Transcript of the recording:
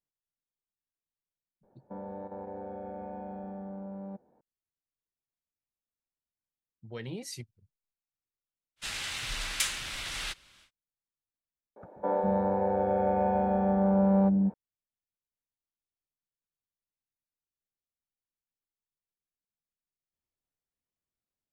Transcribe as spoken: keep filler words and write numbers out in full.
Buenísimo.